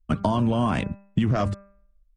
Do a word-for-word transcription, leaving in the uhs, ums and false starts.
Online, you have